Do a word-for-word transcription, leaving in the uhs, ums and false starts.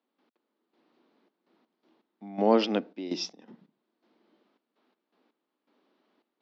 можно песня